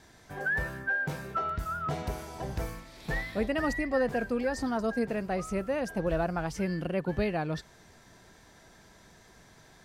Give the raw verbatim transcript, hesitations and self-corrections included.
Hoy tenemos tiempo de tertulia, son las doce y treinta y siete. Este Boulevard Magazine recupera los